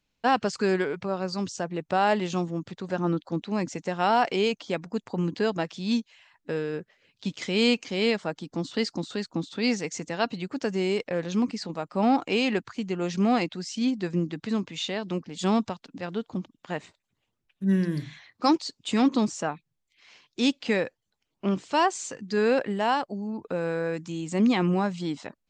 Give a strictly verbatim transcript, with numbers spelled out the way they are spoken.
Ah, parce que le par exemple, ça plaît pas, les gens vont plutôt vers un autre canton et cetera et qu'il y a beaucoup de promoteurs, bah, qui, heu, qui créent, créent, enfin qui construisent, construisent, construisent et cetera. Puis du coup, tu as des, heu, logements qui sont vacants et le prix des logements est aussi devenu de plus en plus cher, donc les gens partent vers d'autres cantons. Bref, Mmh. quand tu entends ça et que en face de là où, heu, des amis à moi vivent